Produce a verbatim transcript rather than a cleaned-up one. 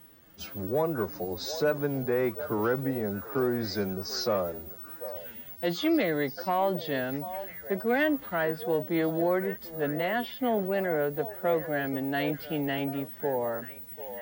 This wonderful seven-day Caribbean cruise in the sun. As you may recall, Jim, the grand prize will be awarded to the national winner of the program in nineteen ninety-four.